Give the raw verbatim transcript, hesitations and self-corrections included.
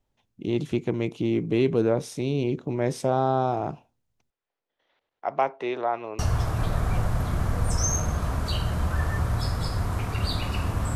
E ele fica meio que bêbado assim e começa a, a bater lá no,